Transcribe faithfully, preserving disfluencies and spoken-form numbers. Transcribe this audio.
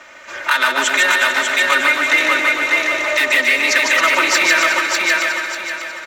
A la búsqueda, a la búsqueda, igualmente, desde allí iniciamos con la policía, la policía.